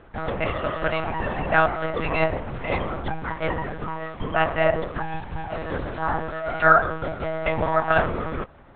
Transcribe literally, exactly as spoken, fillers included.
Okay, so putting out losing it. That is, uh, is, uh, more